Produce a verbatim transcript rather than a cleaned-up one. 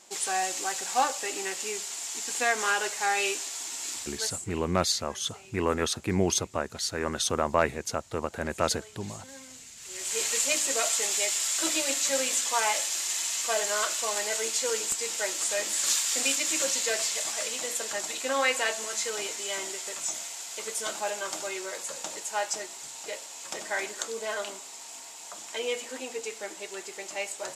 So I like it hot, but you know, if you, you prefer milder curry. Milloin Nassaussa, milloin jossakin muussa paikassa, jonne sodan vaiheet saattoivat hänet asettumaan. There's heaps of options. Yeah. Cooking with chili is quite quite an art form, and every chili is different, so it can be difficult to judge heatness sometimes. But you can always add more chili at the end if it's if it's not hot enough for you, where it's it's hard to get the curry to cool down. And you know, if you're cooking for different people with different taste buds.